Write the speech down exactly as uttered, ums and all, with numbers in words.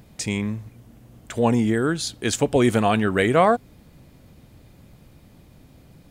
fifteen, twenty years? Is football even on your radar?